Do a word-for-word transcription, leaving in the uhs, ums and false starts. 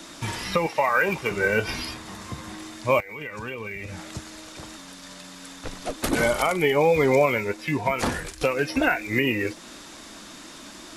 so far into this. Boy, we are really... Yeah, I'm the only one in the two hundred, so it's not me.